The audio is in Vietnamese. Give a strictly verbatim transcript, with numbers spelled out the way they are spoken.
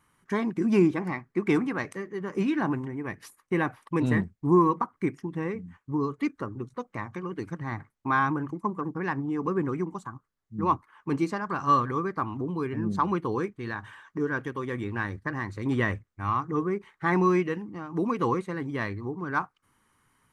trend kiểu gì chẳng hạn, kiểu kiểu như vậy. Ý là mình như vậy thì là mình ừ. sẽ vừa bắt kịp xu thế, ừ. vừa tiếp cận được tất cả các đối tượng khách hàng mà mình cũng không cần phải làm nhiều bởi vì nội dung có sẵn, ừ. đúng không? Mình chỉ setup là ờ đối với tầm bốn mươi đến ừ. sáu mươi tuổi thì là đưa ra cho tôi giao diện này, khách hàng sẽ như vậy đó. Đối với hai mươi đến bốn mươi tuổi sẽ là như vậy, bốn mươi đó.